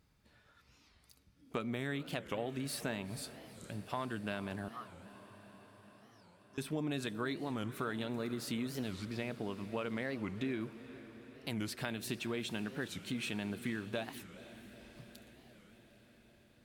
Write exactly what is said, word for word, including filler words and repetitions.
But Mary kept all these things and pondered them in her mind. This woman is a great woman for a young lady to use as an example of what a Mary would do in this kind of situation under persecution and the fear of death.